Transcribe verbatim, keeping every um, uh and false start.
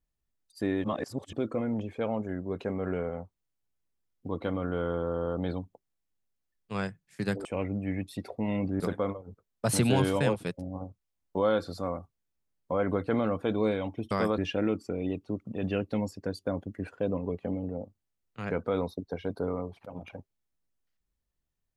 C'est ben, c'est un petit peu quand même différent du guacamole, euh, guacamole euh, maison. Ouais, je suis Où d'accord. tu rajoutes du jus de citron, des- c'est pas mal. Bah, Mais c'est moins c'est en frais vrai, en fait. ouais, ouais, c'est ça, ouais. Ouais, le guacamole, en fait, ouais, en plus, tu peux Ouais, avoir des échalotes, ça- il y a tout, il y a directement cet aspect un peu plus frais dans le guacamole, euh, qu'il ouais. n'y a pas dans ce que tu achètes au supermarché.